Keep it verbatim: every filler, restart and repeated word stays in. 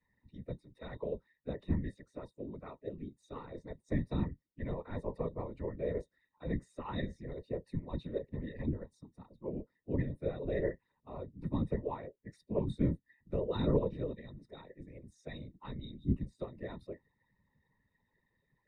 defensive tackle that can be successful without elite size. And at the same time, you know, as I'll talk about with Jordan Davis, I think size, you know, if you have too much of it, can be a hindrance sometimes. But we'll, we'll get into that later. Uh, Devontae Wyatt, explosive. The lateral agility on this guy is insane. I mean, he can stun gaps like